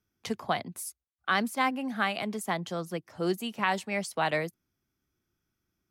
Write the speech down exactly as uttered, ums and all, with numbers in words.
to Quince. I'm snagging high-end essentials like cozy cashmere sweaters,